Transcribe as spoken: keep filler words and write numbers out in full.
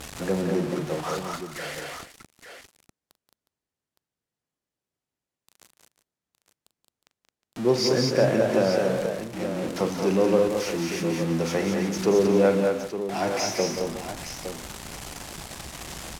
جامد جدا جدا. بص انت انت تفضيلاتك في المدافعين في طرق اللعب عكس تفضيلاتك